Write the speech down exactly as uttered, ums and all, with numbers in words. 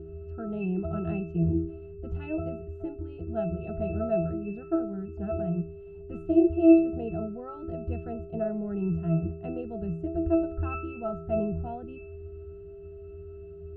her name on iTunes. The title is Simply Lovely. Okay, remember, these are her words, not mine. The same page has made a world of difference in our morning time. I'm able to sip a cup of coffee while spending quality